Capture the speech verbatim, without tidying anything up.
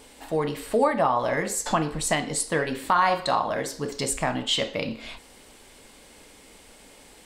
forty-four dollars. twenty percent is thirty-five dollars with discounted shipping.